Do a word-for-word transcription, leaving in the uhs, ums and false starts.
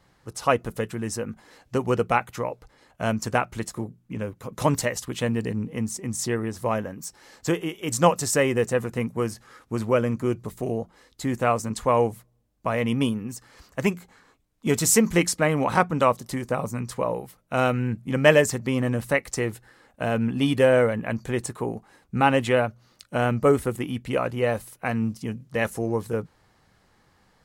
the type of federalism that were the backdrop um, to that political, you know, co- contest, which ended in, in in serious violence. So it, it's not to say that everything was was well and good before two thousand twelve by any means. I think, you know, to simply explain what happened after two thousand twelve, um, you know, Meles had been an effective um, leader and, and political manager, um, both of the E P R D F and, you know, therefore of the